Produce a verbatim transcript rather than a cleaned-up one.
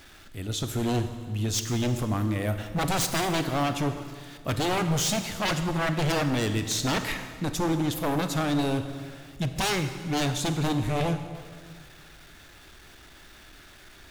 Eller selvfølgelig via stream for mange af jer. Men det er stadigvæk radio. Og det er jo et musikradioprogram, det her med lidt snak, naturligvis fra undertegnede. I dag vil jeg simpelthen høre